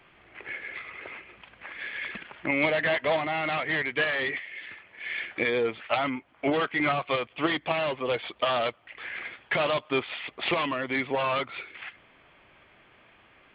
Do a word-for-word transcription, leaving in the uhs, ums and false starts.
And what I got going on out here today is I'm working off of three piles that I uh, cut up this summer, these logs.